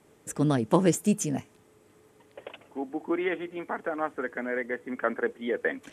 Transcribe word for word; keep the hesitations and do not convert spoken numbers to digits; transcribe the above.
Cu noi, povestiți-ne! Cu bucurie și din partea noastră că ne regăsim ca între prieteni.